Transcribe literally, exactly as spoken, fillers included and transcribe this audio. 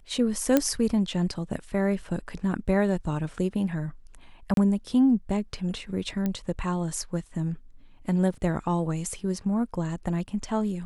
She was so sweet and gentle that Fairyfoot could not bear the thought of leaving her, and when the king begged him to return to the palace with them and live there always, he was more glad than I can tell you.